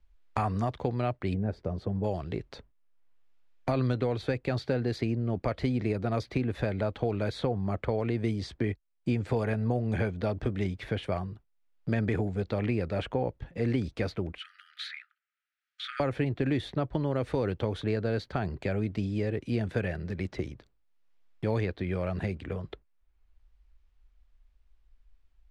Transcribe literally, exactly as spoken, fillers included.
Annat kommer att bli nästan som vanligt. Almedalsveckan ställdes in och partiledarnas tillfälle att hålla ett sommartal i Visby inför en månghövdad publik försvann. Men behovet av ledarskap är lika stort som någonsin. Så varför inte lyssna på några företagsledares tankar och idéer i en föränderlig tid? Jag heter Göran Hägglund.